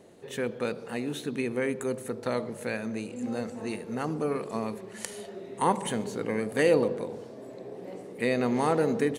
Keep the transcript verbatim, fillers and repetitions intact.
Sure, but I used to be a very good photographer, and the, the, the number of options that are available in a modern digital